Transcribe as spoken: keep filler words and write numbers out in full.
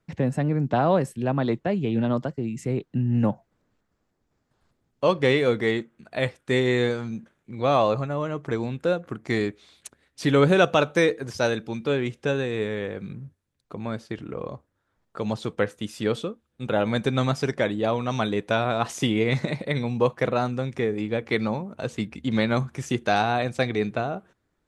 Está ensangrentado, es la maleta y hay una nota que dice no. Ok, ok. Este, wow, es una buena pregunta porque si lo ves de la parte, o sea, del punto de vista de, mm, ¿cómo decirlo? Como supersticioso, realmente no me acercaría a una maleta así ¿eh? En un bosque random que diga que no, así que, y menos que si está ensangrientada.